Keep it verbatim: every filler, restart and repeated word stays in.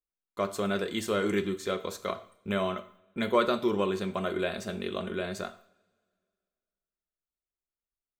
katsoa näitä isoja yrityksiä, koska ne, on, ne koetaan turvallisempana yleensä, niillä on yleensä